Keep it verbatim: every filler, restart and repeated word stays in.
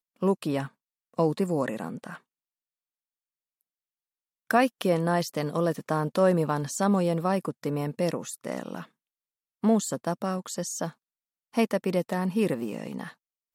Lukija Outi Vuoriranta. Kaikkien naisten oletetaan toimivan samojen vaikuttimien perusteella. Muussa tapauksessa heitä pidetään hirviöinä,